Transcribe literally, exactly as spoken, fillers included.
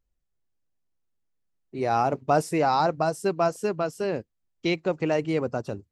यार बस यार, बस बस बस। केक कब खिलाएगी ये बता चल।